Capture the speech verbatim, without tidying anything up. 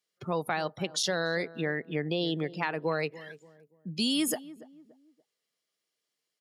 profile picture, your, your name, your category. These